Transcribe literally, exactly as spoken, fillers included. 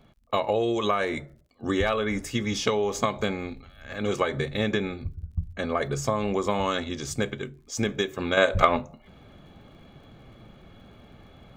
an old like reality T V show or something, and it was like the ending, and like the song was on. He just snipped it, snipped it from that. I don't.